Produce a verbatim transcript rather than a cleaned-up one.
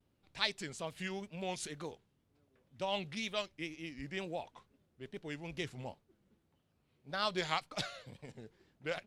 tithes a few months ago. Don't give, it, it, it didn't work. The people even gave more. Now they have, they,